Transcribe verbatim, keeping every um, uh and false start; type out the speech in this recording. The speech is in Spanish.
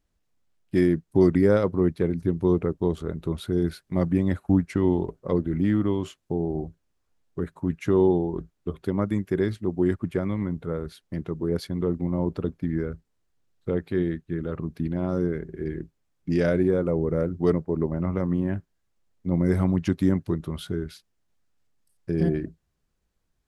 que podría aprovechar el tiempo de otra cosa. Entonces, más bien escucho audiolibros o, o escucho los temas de interés, los voy escuchando mientras, mientras voy haciendo alguna otra actividad. O sea, que, que la rutina de, eh, diaria, laboral, bueno, por lo menos la mía, no me deja mucho tiempo, entonces eh,